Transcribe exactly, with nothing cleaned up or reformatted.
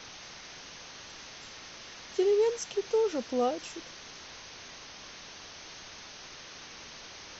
деревенские тоже плачут.